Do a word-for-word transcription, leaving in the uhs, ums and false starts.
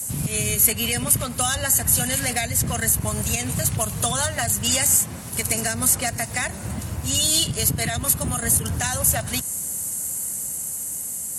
Eh, seguiremos con todas las acciones legales correspondientes por todas las vías que tengamos que atacar y esperamos como resultado se aplique.